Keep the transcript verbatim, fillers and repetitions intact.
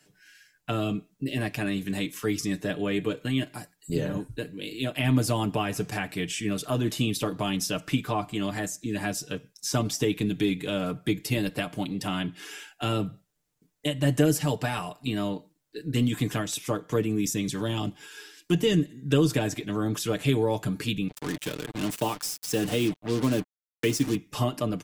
Um, and I kind of even hate phrasing it that way, but you know, I, yeah. you know, that, you know, Amazon buys a package, you know, other teams start buying stuff. Peacock, you know, has, you know, has a, some stake in the big, uh, Big Ten at that point in time. Uh, that does help out, you know, then you can start, start spreading these things around. But then those guys get in a room because they're like, hey, we're all competing for each other. You know, Fox said, hey, we're going to basically punt on the